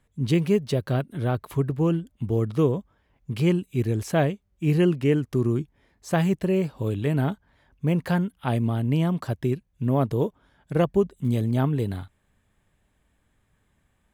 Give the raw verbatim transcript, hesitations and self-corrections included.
ᱡᱮᱜᱮᱫ ᱡᱟᱠᱟᱛ rugby football board ᱫᱚ ᱜᱮᱞ ᱤᱨᱟᱹᱞ ᱥᱟᱭ ᱤᱨᱟᱹᱞ ᱜᱮᱞ ᱛᱩᱨᱩᱭ ᱥᱟᱹᱦᱤᱛ ᱨᱮ ᱦᱳᱭ ᱞᱮᱱᱟ, ᱢᱮᱱᱠᱷᱟᱱ ᱟᱭᱢᱟ ᱱᱮᱭᱟᱢ ᱠᱷᱟᱹᱛᱤᱨ ᱱᱚᱣᱟ ᱫᱚ ᱨᱟᱹᱯᱩᱫ ᱧᱮᱞᱧᱟᱢ ᱞᱮᱱᱟ ᱾